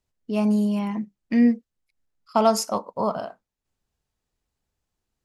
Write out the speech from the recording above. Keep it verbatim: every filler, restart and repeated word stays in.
يعني امم خلاص أو... أو...